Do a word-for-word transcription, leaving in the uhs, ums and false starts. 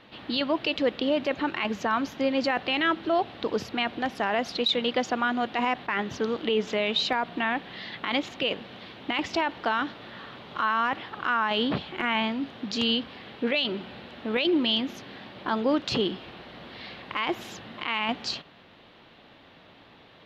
ये वो किट होती है जब हम एग्ज़ाम्स देने जाते हैं ना आप लोग, तो उसमें अपना सारा स्टेशनरी का सामान होता है, pencil, laser, sharpener and scale. Next है आपका are I N G, ring. Ring means अंगूठी। S H